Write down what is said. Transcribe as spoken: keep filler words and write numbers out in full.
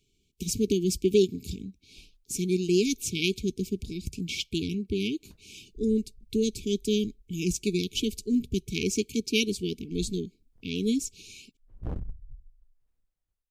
dass man da was bewegen kann. Seine Lehrzeit hat er verbracht in Sternberg und dort hat er als Gewerkschafts- und Parteisekretär, das war damals noch eines,